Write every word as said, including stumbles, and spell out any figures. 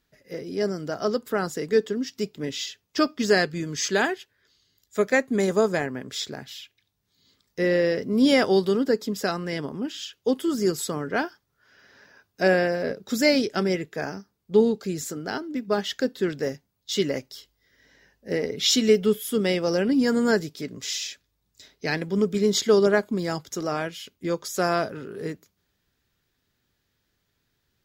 e, yanında alıp Fransa'ya götürmüş, dikmiş. Çok güzel büyümüşler fakat meyve vermemişler. E, niye olduğunu da kimse anlayamamış. otuz yıl sonra e, Kuzey Amerika doğu kıyısından bir başka türde çilek, e, Şili dutsu meyvelerinin yanına dikilmiş. Yani bunu bilinçli olarak mı yaptılar yoksa e,